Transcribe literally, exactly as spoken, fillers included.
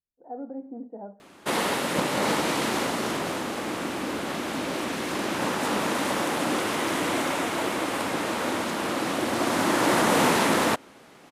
everybody seems to have.